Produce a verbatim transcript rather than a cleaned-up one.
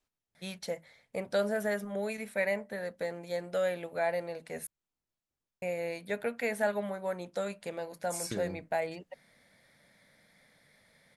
Quiche. Entonces es muy diferente dependiendo del lugar en el que esté. Eh, yo creo que es algo muy bonito y que me gusta mucho de mi Sí. país.